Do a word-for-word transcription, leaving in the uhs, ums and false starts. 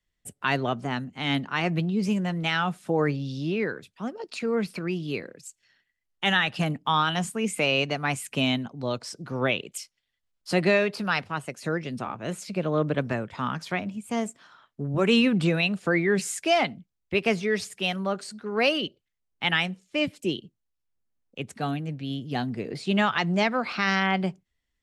I love them. And I have been using them now for years, probably about two or three years. And I can honestly say that my skin looks great. So I go to my plastic surgeon's office to get a little bit of Botox, right? And he says, what are you doing for your skin? Because your skin looks great. And I'm fifty. It's going to be Young Goose. You know, I've never had